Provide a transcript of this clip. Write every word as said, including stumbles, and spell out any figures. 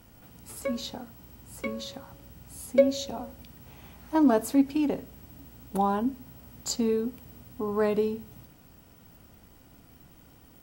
C sharp, C sharp, C sharp. And let's repeat it. One, two, ready,